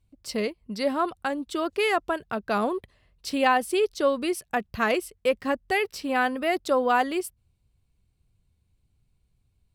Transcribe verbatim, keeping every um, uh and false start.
छै जे हम अनचोके अपन अकाउंट छियासी चौबीस अठाइस एकहत्तरि छियानबे चौआलिस